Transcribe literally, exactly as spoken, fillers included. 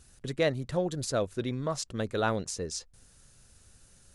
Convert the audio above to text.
But again, he told himself that he must make allowances.